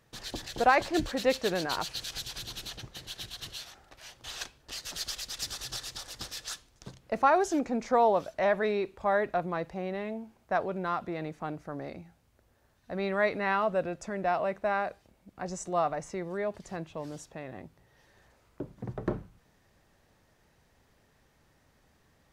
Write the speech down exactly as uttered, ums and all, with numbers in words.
but I can predict it enough. If I was in control of every part of my painting, that would not be any fun for me. I mean, right now that it turned out like that, I just love, I see real potential in this painting.